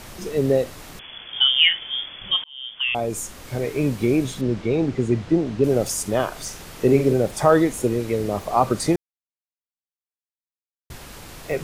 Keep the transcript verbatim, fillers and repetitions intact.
in that guys kind of engaged in the game because they didn't get enough snaps. They didn't get enough targets. They didn't get enough opportunities.